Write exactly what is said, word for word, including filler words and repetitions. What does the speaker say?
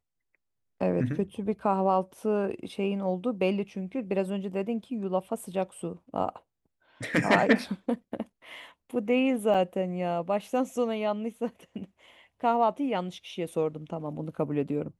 Hı Evet, hı. kötü bir kahvaltı şeyin olduğu belli çünkü biraz önce dedin ki yulafa sıcak su. Aa, hayır. Bu değil zaten ya. Baştan sona yanlış zaten. Kahvaltıyı yanlış kişiye sordum. Tamam, bunu kabul ediyorum.